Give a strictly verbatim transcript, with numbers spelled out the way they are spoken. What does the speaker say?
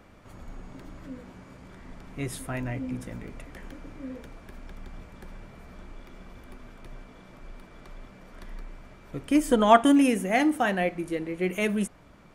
is finitely generated. Okay, so not only is M finitely generated, every